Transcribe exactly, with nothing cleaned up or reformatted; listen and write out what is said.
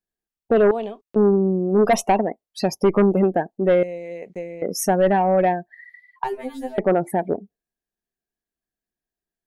Pero bueno, mmm, nunca es tarde. O sea, estoy contenta de, de saber ahora, al menos de reconocerlo.